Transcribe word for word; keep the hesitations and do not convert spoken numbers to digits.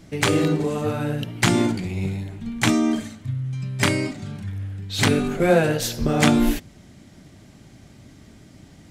In what you mean, suppress my